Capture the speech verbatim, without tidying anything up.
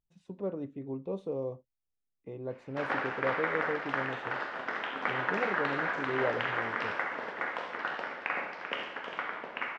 Es súper dificultoso el accionar psicoterapéutico, no sé. Eh, ¿Qué me recomendás que le diga a los médicos?